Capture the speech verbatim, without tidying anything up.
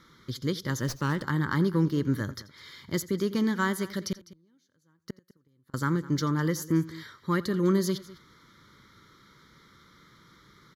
Sichtlich, dass es bald eine Einigung geben wird. S P D-Generalsekretär sagte zu den versammelten Journalisten, heute lohne sich